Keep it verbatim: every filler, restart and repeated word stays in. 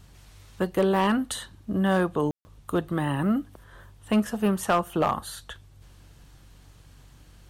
The gallant, noble, good man thinks of himself last.